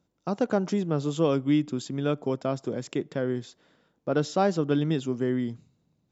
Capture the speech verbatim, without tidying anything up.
Other countries must also agree to similar quotas to escape tariffs but the size of the limits will vary